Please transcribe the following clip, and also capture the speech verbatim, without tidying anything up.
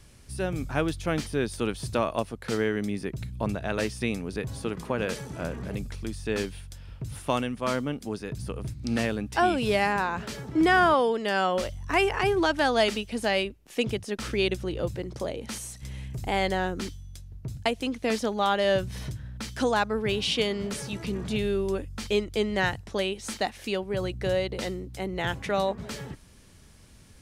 Um, how was trying to sort of start off a career in music on the L A scene? Was it sort of quite a, a an inclusive, fun environment? Was it sort of nail and teeth? Oh yeah, no, no. I I love L A because I think it's a creatively open place, and um, I think there's a lot of collaborations you can do in in that place that feel really good and and natural.